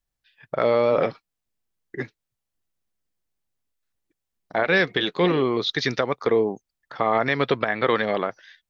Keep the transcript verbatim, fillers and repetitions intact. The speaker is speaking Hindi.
अ, अरे बिल्कुल, उसकी चिंता मत करो। खाने में तो बैंगर होने वाला है।